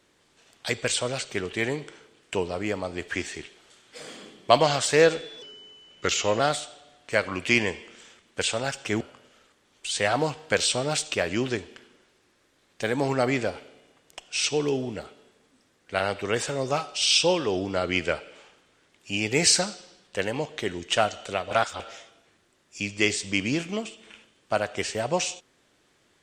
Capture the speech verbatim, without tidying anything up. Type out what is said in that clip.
Hay personas que lo tienen todavía más difícil. Vamos a ser personas que aglutinen, personas que seamos personas que ayuden. Tenemos una vida, solo una. La naturaleza nos da solo una vida. Y en esa tenemos que luchar, trabajar y desvivirnos para que seamos